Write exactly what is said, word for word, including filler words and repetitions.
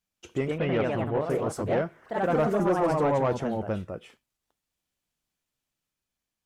pięknej, jasnowłosej osobie, która chce zdołała Cię opętać.